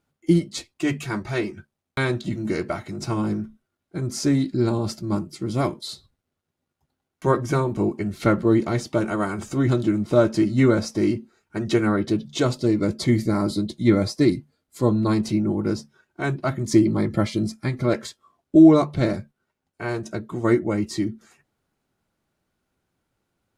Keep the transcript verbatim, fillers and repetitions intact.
each gig campaign. And you can go back in time and see last month's results. For example, in February, I spent around three hundred thirty U S D and generated just over two thousand U S D from nineteen orders. And I can see my impressions and clicks all up here. And a great way to